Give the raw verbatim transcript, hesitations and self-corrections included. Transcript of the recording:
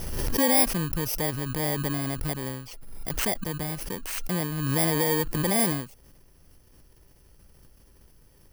Good effing pushed over the banana peddlers, upset the bastards, and then presented her with the bananas.